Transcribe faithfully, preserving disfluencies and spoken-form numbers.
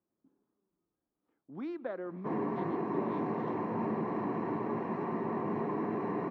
We better move and engage.